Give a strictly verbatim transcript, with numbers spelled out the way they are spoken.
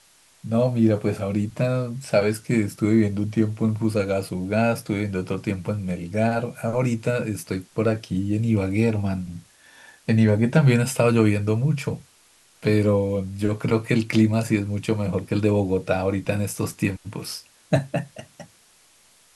No, mira, pues ahorita sabes que estuve viviendo un tiempo en Fusagasugá, estuve viviendo otro tiempo en Melgar. Ahorita estoy por aquí en Ibagué, hermano. En Ibagué también ha estado lloviendo mucho, pero yo creo que el clima sí es mucho mejor que el de Bogotá ahorita en estos tiempos.